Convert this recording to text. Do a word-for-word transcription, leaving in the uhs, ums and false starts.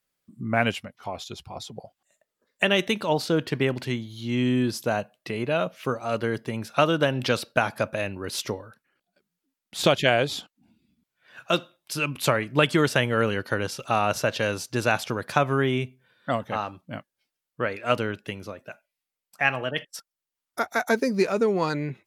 management cost as possible. And I think also to be able to use that data for other things other than just backup and restore. Such as? Uh, sorry, like you were saying earlier, Curtis, uh, such as disaster recovery. Oh, okay. Um, yeah. Right, other things like that. Analytics. I, I think the other one